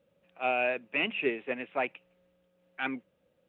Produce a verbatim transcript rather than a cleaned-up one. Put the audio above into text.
uh, benches, and it's like I'm